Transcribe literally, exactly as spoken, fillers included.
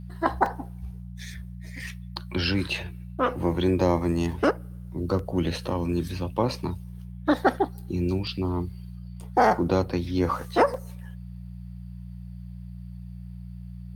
Жить во Вриндаване, в Гокуле стало небезопасно, и нужно куда-то ехать.